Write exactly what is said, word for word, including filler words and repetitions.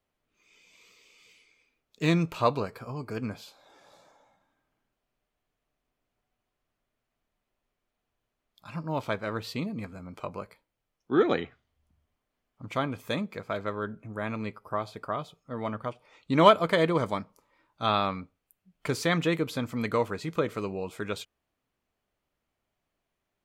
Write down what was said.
In public. Oh, goodness. I don't know if I've ever seen any of them in public. Really? I'm trying to think if I've ever randomly crossed across or run across. You know what? Okay, I do have one. Um, because Sam Jacobson from the Gophers, he played for the Wolves for just